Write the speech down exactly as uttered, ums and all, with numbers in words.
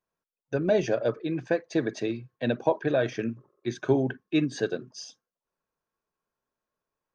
The measure of infectivity in a population is called incidence.